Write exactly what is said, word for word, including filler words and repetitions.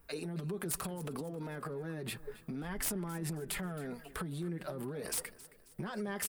you know, the book is called The Global Macro Edge, maximizing return per unit of risk. Not maximizing